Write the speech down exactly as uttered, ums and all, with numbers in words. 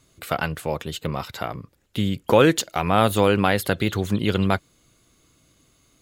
verantwortlich gemacht haben. Die Goldammer soll Meister Beethoven ihren